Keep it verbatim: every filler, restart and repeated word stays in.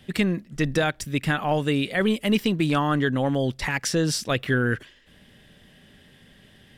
You can deduct the kind of all the every anything beyond your normal taxes, like your